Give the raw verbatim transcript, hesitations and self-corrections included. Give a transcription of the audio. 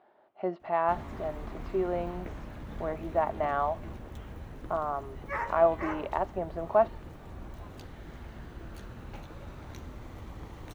his past and his feelings, where he's at now. Um, I will be asking him some questions.